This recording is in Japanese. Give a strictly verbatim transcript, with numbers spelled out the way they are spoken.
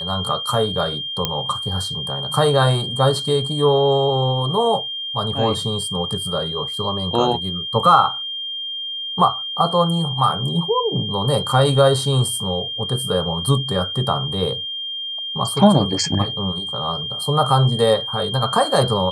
なんか海外との架け橋みたいな、海外、外資系企業の、まあ、日本はい。進出のお手伝いを人の面からでお、きるとか、まあ、あとに、まあ、日本のね、海外進出のお手伝いもずっとやってたんで、まあ、そっそうなんちもちょっと、はい、ですね。うん、いいかな、みたいなそんな感じで、はい。なんか海外との